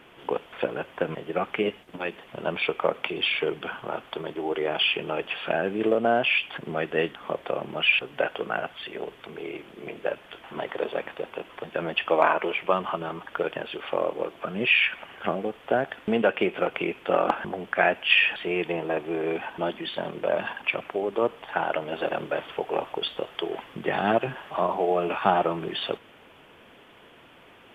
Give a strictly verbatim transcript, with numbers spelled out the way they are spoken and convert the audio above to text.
ott felettem egy rakét, majd nem sokkal később láttam egy óriási nagy felvillanást, majd egy hatalmas detonációt, ami mindent megrezegtetett, nem csak a városban, hanem környező falvakban is hallották. Mind a két rakéta Munkács szélén levő nagyüzembe csapódott, háromezer embert foglalkoztató gyár, ahol három műszak